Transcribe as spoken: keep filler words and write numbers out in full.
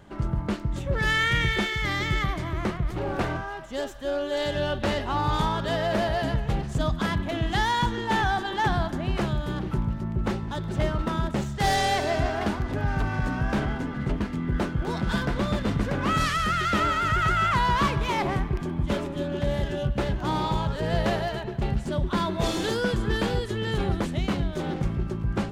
Just a little bit harder, so I can love, love, love him. I tell myself, well, I'm gonna try, yeah, just a little bit harder, so I won't lose, lose, lose him.